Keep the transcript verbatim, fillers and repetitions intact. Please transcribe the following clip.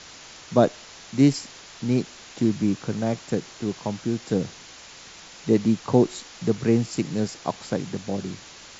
but this need to be connected to a computer that decodes the brain signals outside the body.